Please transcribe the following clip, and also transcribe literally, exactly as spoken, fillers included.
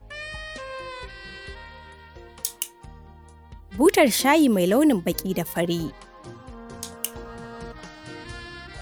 Butar shayi mai launin baƙi da fari.